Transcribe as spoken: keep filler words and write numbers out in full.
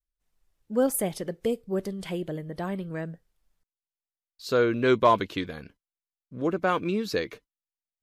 We'll sit at the big wooden table in the dining room. So no barbecue then. What about music?